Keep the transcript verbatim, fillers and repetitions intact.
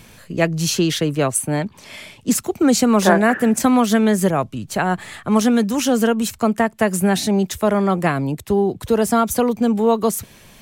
jak dzisiejszej wiosny. I skupmy się może tak. na tym, co możemy zrobić. A, a możemy dużo zrobić w kontaktach z naszymi czworonogami, któ- które są absolutnym błogosławieństwem